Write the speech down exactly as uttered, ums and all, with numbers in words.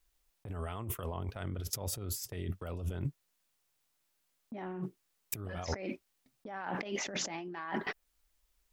been around for a long time, but it's also stayed relevant. Yeah. Throughout. That's great. Yeah. Thanks for saying that.